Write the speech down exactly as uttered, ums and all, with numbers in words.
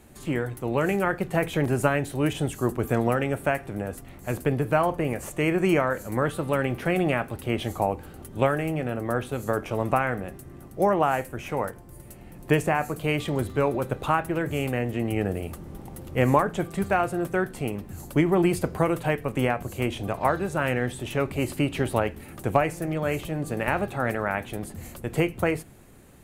This year, the Learning Architecture and Design Solutions Group within Learning Effectiveness has been developing a state-of-the-art immersive learning training application called Learning in an Immersive Virtual Environment, or LIVE for short. This application was built with the popular game engine Unity. In March of two thousand thirteen, we released a prototype of the application to our designers to showcase features like device simulations and avatar interactions that take place